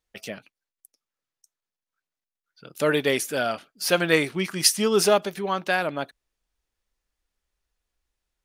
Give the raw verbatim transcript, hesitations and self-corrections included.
I can. So thirty days, uh, seven day weekly steal is up if you want that. I'm not